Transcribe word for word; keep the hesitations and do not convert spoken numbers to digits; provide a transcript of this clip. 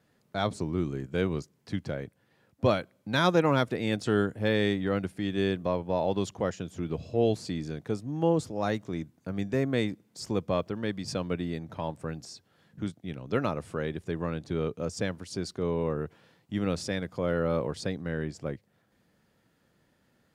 Absolutely. That was too tight. But now they don't have to answer, hey, you're undefeated, blah, blah, blah, all those questions through the whole season. Because most likely, I mean, they may slip up. There may be somebody in conference who's, you know, they're not afraid if they run into a, a San Francisco or even a Santa Clara or Saint Mary's. Like,